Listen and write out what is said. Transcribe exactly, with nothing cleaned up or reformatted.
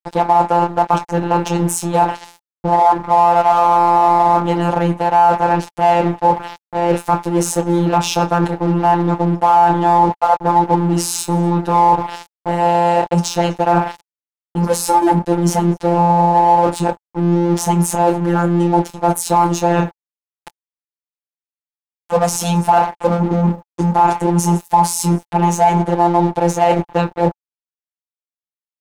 chiamata da parte dell'agenzia non ancora viene reiterata nel tempo, e il fatto di essermi lasciata anche con il mio compagno, abbiamo convissuto, eh, eccetera. In questo momento mi sento, cioè, senza grandi motivazioni, cioè come se in, in parte come se fossi presente ma non presente.